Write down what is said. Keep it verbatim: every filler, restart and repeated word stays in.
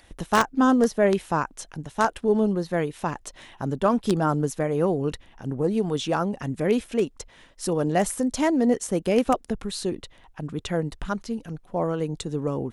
The fat man was very fat, and the fat woman was very fat, and the donkey man was very old, and William was young and very fleet. So in less than ten minutes they gave up the pursuit and returned panting and quarrelling to the road.